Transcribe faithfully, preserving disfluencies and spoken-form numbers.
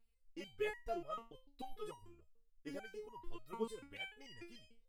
এই ব্যাটটার মান অত্যন্ত জঘন্য। এখানে কি কোনো ভদ্রগোছের ব্যাট নেই নাকি?